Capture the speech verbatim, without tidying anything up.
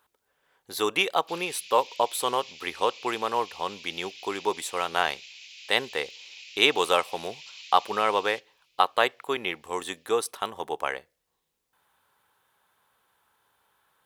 যদি আপুনি ষ্টক অপ্চনত বৃহৎ পৰিমাণৰ ধন বিনিয়োগ কৰিব বিচৰা নাই, তেন্তে এই বজাৰসমূহ আপোনাৰ বাবে আটাইতকৈ নিৰ্ভৰযোগ্য স্থান হ'ব পাৰে।